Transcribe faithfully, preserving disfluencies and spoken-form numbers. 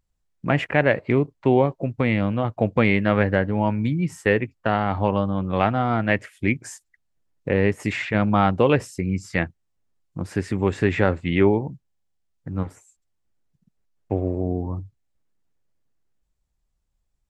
Mas, cara, eu tô acompanhando, acompanhei, na verdade, uma minissérie que tá rolando lá na Netflix, eh, se chama Adolescência. Não sei se você já viu. Não... Pô,